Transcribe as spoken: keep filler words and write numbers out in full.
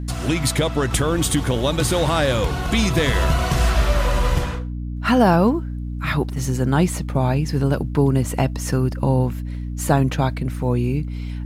Leagues Cup returns to Columbus, Ohio. Be there. Hello. I hope this is a nice surprise with a little bonus episode of Soundtracking for you.